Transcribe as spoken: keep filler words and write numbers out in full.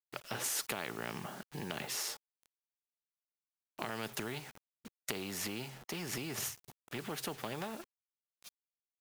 a Skyrim. Nice. Arma three. DayZ. DayZ is... People are still playing that?